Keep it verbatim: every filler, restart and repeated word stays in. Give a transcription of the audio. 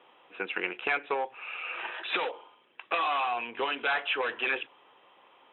since we're going to cancel. So um, going back to our Guinness